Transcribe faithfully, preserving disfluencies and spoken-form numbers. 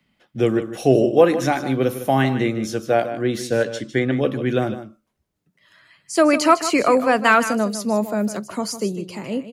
the report. What exactly were the findings of that research, Yipin, and what did we learn? So we talked to over a thousand of small firms across the U K,